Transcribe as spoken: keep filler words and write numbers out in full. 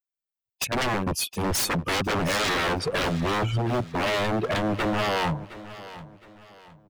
Tenants in suburban areas are usually bland and banal.